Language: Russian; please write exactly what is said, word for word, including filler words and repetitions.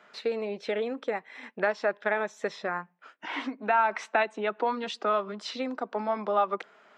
швейной вечеринки Даша отправилась в США. Да, кстати, я помню, что вечеринка, по-моему, была в